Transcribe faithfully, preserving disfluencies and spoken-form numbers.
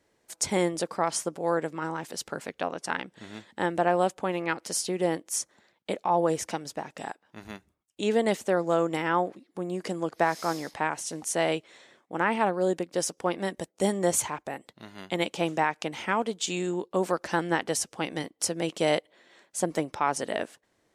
tens across the board of my life is perfect all the time. Mm-hmm. Um, but I love pointing out to students, it always comes back up. Mm-hmm. Even if they're low now, when you can look back on your past and say, when I had a really big disappointment, but then this happened mm-hmm. and it came back, and how did you overcome that disappointment to make it something positive?